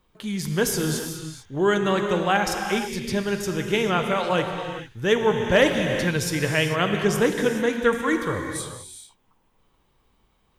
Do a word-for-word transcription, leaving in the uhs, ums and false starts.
Rockies' misses were in the, like the last eight to ten minutes of the game. I felt like they were begging Tennessee to hang around because they couldn't make their free throws.